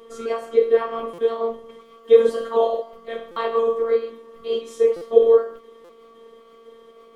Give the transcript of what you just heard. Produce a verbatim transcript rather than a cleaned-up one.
See us get down on film. Give us a call at five oh three, eight six four,